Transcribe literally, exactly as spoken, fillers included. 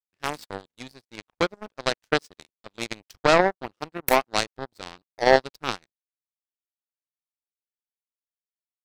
household uses the equivalent electricity of leaving twelve one hundred watt light bulbs on all the time.